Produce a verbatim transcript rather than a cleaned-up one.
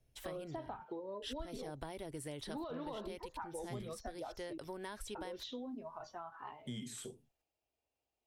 verhindern. Sprecher beider Gesellschaften bestätigten Zeitungsberichte, wonach sie beim